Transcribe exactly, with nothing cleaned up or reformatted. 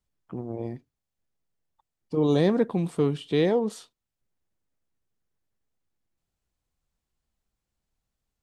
É. Tu lembra como foi os teus?